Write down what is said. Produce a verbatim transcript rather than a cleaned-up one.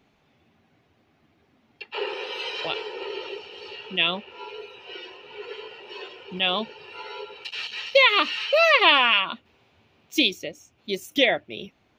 What? No. No. Yeah! Yeah! Jesus, you scared me.